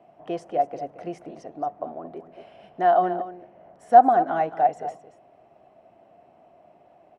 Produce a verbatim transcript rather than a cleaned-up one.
keskiaikaiset kristilliset mappamundit. Nämä on samanaikaisesti